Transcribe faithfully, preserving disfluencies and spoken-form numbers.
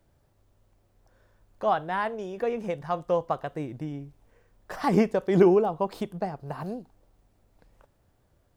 ก่อนหน้านี้ก็ยังเห็นทำตัวปกติดีใครจะไปรู้เราก็คิดแบบนั้น